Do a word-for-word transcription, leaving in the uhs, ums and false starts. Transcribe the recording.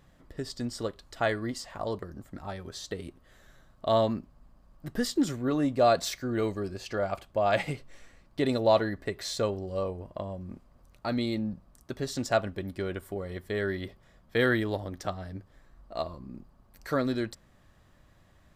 Pistons select Tyrese Halliburton from Iowa State. Um, the Pistons really got screwed over this draft by getting a lottery pick so low. Um, I mean, the Pistons haven't been good for a very, very long time. Um, currently, they're